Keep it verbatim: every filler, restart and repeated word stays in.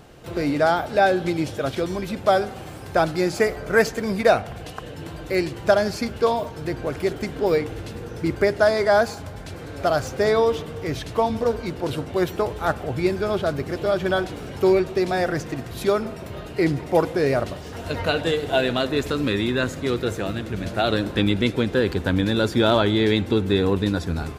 Pedirá la administración municipal, también se restringirá el tránsito de cualquier tipo de pipeta de gas, trasteos, escombros y por supuesto acogiéndonos al decreto nacional todo el tema de restricción en porte de armas. Alcalde, además de estas medidas, ¿qué otras se van a implementar, teniendo en cuenta de que también en la ciudad hay eventos de orden nacional?